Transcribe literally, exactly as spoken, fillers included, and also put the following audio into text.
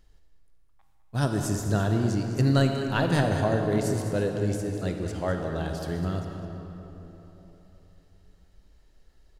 Wow, this is not easy. And like, I've had hard races, but at least it like was hard the last three miles.